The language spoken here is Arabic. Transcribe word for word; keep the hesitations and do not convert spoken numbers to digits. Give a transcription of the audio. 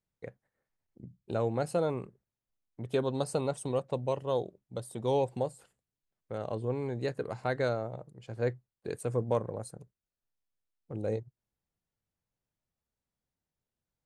لو مثلا بتقبض مثلا نفس مرتب بره و- بس جوه في مصر، فأظن إن دي هتبقى حاجة مش هتحتاج تسافر بره مثلا، ولا إيه؟